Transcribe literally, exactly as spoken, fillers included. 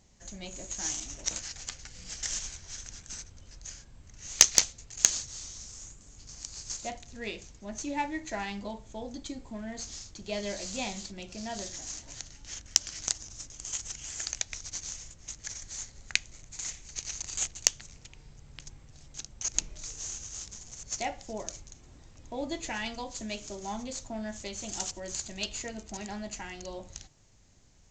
to make a triangle. Step three. Once you have your triangle, fold the two corners together again to make another triangle. Step four. Hold the triangle to make the longest corner facing upwards to make sure the point on the triangle